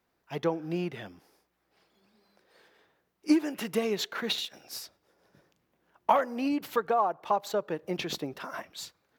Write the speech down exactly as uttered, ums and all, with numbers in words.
I don't need him. Even today as Christians, our need for God pops up at interesting times.